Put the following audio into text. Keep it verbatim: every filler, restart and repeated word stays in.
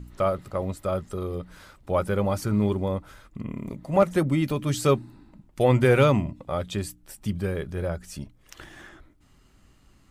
stat, ca un stat poate rămas în urmă. Cum ar trebui totuși să ponderăm acest tip de, de reacții?